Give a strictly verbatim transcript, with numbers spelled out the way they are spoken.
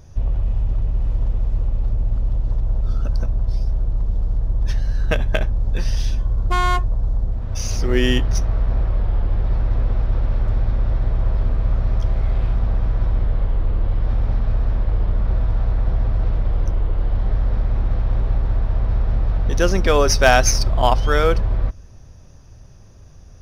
Sweet. It doesn't go as fast off-road,